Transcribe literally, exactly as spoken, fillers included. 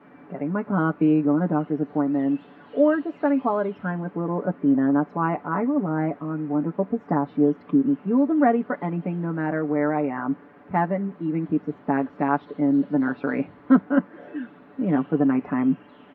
getting my coffee, going to doctor's appointments, or just spending quality time with little Athena. And that's why I rely on Wonderful Pistachios to keep me fueled and ready for anything, no matter where I am. Kevin even keeps his bag stashed in the nursery, you know, for the nighttime